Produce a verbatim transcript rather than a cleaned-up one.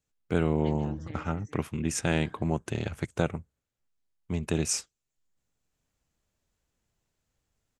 pero, ajá, Entonces, profundiza en cómo te afectaron. Me interesa.